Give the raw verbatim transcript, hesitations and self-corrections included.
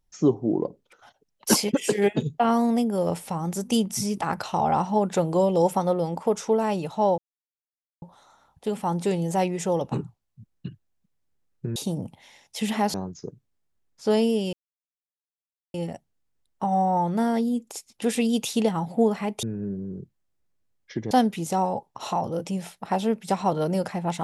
似乎了。其实，当那个房子地基打好，然后整个楼房的轮廓出来以后，这个房子就已经在预售了吧？嗯，其实还这样子。所以哦，那一就是一梯两户，还挺嗯，是这样。算比较好的地方，还是比较好的那个开发商。